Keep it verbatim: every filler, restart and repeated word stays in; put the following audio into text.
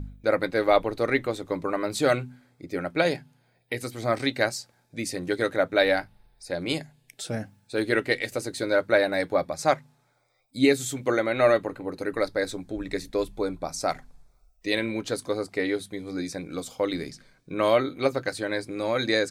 De repente va a Puerto Rico, se compra una mansión y tiene una playa. Estas personas ricas dicen, yo quiero que la playa sea mía. Sí. O sea, yo quiero que esta sección de la playa nadie pueda pasar. Y eso es un problema enorme porque en Puerto Rico las playas son públicas y todos pueden pasar. Tienen muchas cosas que ellos mismos le dicen los holidays. No las vacaciones, no el día de